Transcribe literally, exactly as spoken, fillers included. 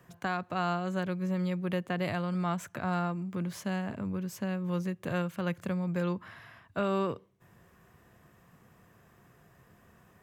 startup a za rok ze mě bude tady Elon Musk a budu se, budu se vozit v elektromobilu.